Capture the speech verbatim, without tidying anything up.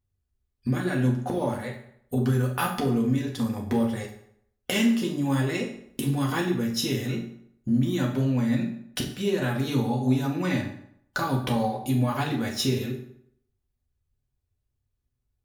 ma lalub kore obedo Apollo Milton Obote. En kinywale i mwaka alip acel mia abongwen ki piero aryo wi angwen ka oto i mwaka alip acel